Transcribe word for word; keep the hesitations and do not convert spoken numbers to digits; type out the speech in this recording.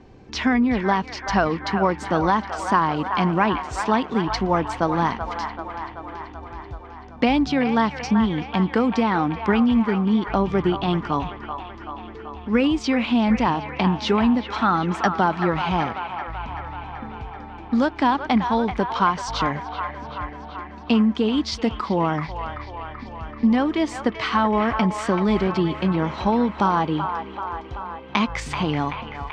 Turn your left toe towards the left side and right slightly towards the left. Bend your left knee and go down, bringing the knee over the ankle. Raise your hand up and join the palms above your head. Look up and hold the posture. Engage the core. Notice the power and solidity in your whole body. Exhale.